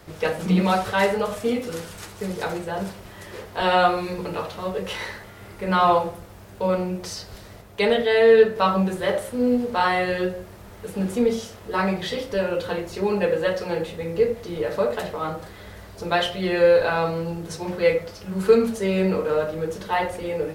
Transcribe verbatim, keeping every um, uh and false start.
die ganzen D-Mark-Preise noch sieht. Das ist ziemlich amüsant ähm, und auch traurig. Genau. Und generell, warum besetzen? Weil es eine ziemlich lange Geschichte oder Tradition der Besetzungen in Tübingen gibt, die erfolgreich waren. Zum Beispiel ähm, das Wohnprojekt L U fünfzehn oder die Mütze dreizehn oder